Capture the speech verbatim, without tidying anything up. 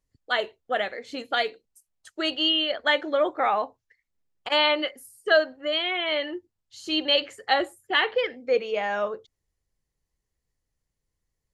like whatever. She's like twiggy, like little girl. And so then she makes a second video.